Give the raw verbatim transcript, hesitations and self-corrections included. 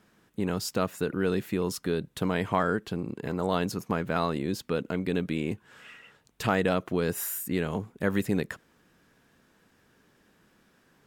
you know, stuff that really feels good to my heart and, and aligns with my values, but I'm going to be tied up with, you know, everything that